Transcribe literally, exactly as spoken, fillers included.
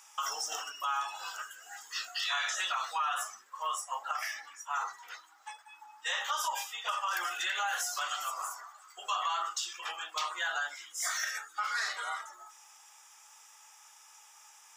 ngobomi bakho ndingathenga kwazi because awukafiki phaa. Then xa sowufika phaa urealize ubana ngaba ubaba luthixo ebomini bakho uyalandisa.